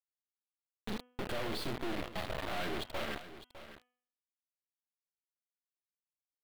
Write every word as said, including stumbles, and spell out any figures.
That was simply I was tired.